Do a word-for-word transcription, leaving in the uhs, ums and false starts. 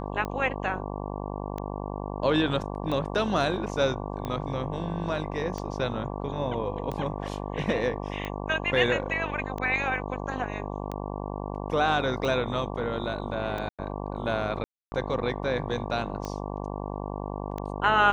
la puerta. Oye, no, no está mal, o sea, no, no es un mal que es, o sea, no es como... eh, no tiene pero, sentido porque pueden haber puertas adentro. Claro, claro, no, pero la, la, la respuesta correcta es ventanas. Ah,